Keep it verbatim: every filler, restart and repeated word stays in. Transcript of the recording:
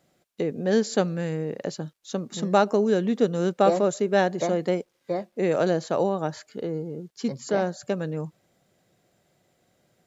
øh, med, som, øh, altså, som, som mm. bare går ud og lytter noget, bare ja. for at se, hvad er det ja. så i dag, ja. øh, og lade sig overraske. Øh, tit ja. så skal man jo